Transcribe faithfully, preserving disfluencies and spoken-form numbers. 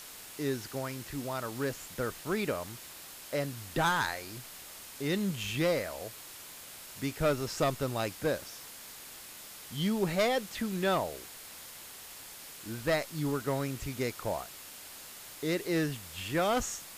is going to want to risk their freedom and die in jail because of something like this. You had to know that you were going to get caught. It is just